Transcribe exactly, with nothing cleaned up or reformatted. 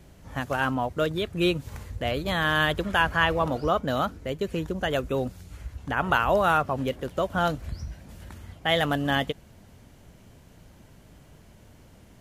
hoặc là một đôi dép riêng để à, chúng ta thay qua một lớp nữa để trước khi chúng ta vào chuồng đảm bảo à, phòng dịch được tốt hơn. Đây là mình à,